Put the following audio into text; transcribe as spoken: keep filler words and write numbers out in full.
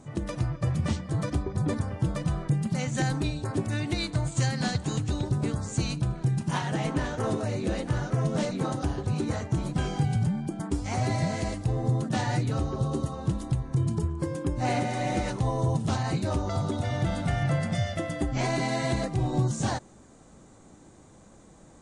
Les amis, venez danser à la Jojo music. Arainaro eyo enaro eyo ariatine. Emunayo, erofayo, emusa.